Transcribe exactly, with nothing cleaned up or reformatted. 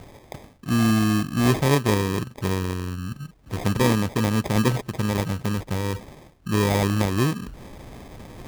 Y, y es algo que, que, que siempre me emociona mucho. Antes, escuchando la canción esta vez de A la Luna Blue,